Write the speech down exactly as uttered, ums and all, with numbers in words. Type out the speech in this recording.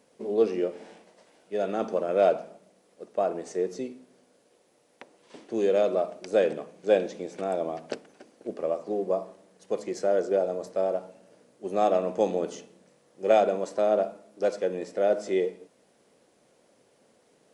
uložio jedan naporan rad od par mjeseci. Tu je radila zajedno, zajedničkim snagama uprava kluba, Sportski savez grada Mostara, uz naravno pomoć grada Mostara, gradske administracije,